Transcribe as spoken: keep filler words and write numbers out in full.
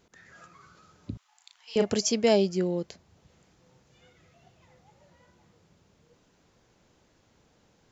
Я про тебя, идиот.